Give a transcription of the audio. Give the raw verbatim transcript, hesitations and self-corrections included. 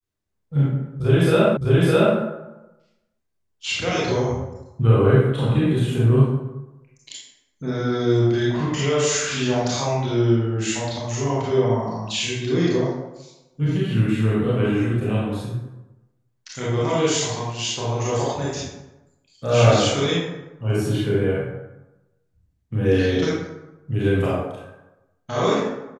Euh, Vous avez ça? Vous avez ça? Super, et toi? Bah ouais, écoute, tranquille, qu'est-ce que tu fais de beau? Euh, bah écoute, là, je suis en train de, je suis en train de jouer un peu à un, un petit jeu vidéo, et toi? Ok, tu joues, tu joues à quoi? Bah j'ai joué tout à l'heure moi aussi. Euh, bah moi, là, je suis en train de, j'étais en train de jouer à Fortnite. Je sais pas si tu Ah, connais. ouais, si je connais, ouais. Et Mais, toi? mais j'aime pas. Ah ouais?